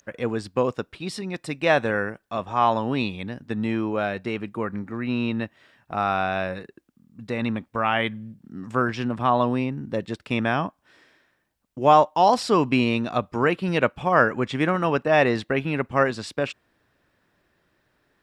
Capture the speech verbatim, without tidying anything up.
It was both a piecing it together of Halloween, the new uh, David Gordon Green, uh, Danny McBride version of Halloween that just came out, while also being a Breaking It Apart, which if you don't know what that is, Breaking It Apart is a special